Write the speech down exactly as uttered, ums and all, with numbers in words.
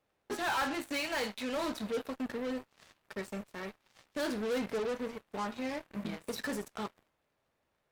So I've been saying that Juno looks really fucking good with cursing. Sorry, he looks really good with his blonde hair. Yes, it's because it's up.